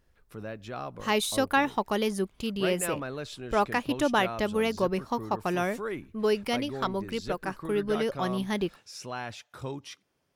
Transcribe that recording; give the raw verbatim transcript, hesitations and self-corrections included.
ভাষ্যকাৰসকলে যুক্তি দিয়ে যে প্ৰকাশিত বাৰ্তাবোৰে গৱেষকসকলৰ বৈজ্ঞানিক সামগ্ৰী প্ৰকাশ কৰিবলৈ অনীহা দেখুৱায়।